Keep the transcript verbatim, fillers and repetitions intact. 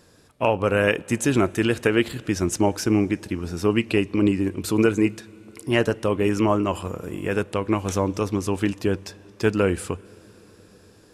Aber äh, jetzt ist natürlich dann wirklich bis ans Maximum getrieben. Also so weit geht man nicht, besonders nicht jeden Tag, einmal nach, jeden Tag nach Sand, dass man so viel tut, tut laufen.